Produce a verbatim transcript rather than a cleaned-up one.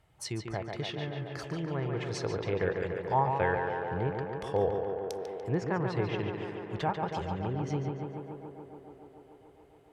to practitioner, clean language facilitator, and author Nick Pohl. In this conversation, we talk about the amazing